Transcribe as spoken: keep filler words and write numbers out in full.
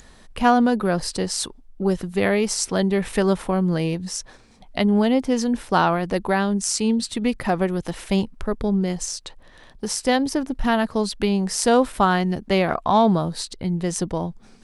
Calamagrostis, with very slender filiform leaves, and when it is in flower the ground seems to be covered with a faint purple mist, the stems of the panicles being so fine that they are almost invisible.